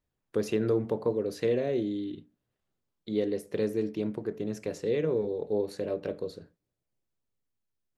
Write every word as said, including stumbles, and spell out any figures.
pues siendo un poco grosera y, y el estrés del tiempo que tienes que hacer o, o será otra cosa?